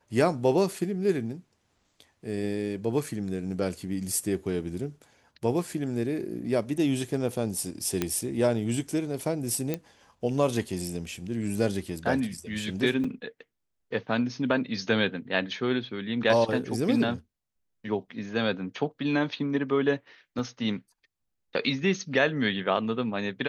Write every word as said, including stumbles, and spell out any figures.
Ya baba filmlerinin e, baba filmlerini belki bir listeye koyabilirim. Baba filmleri ya bir de Yüzüklerin Efendisi serisi. Yani Yüzüklerin Efendisi'ni onlarca kez izlemişimdir. Yüzlerce kez belki Yani izlemişimdir. Yüzüklerin Efendisi'ni ben izlemedim. Yani şöyle söyleyeyim, Aa, gerçekten çok izlemedin bilinen, mi? yok izlemedim. Çok bilinen filmleri böyle, nasıl diyeyim, ya izleyesim gelmiyor gibi, anladın mı? Hani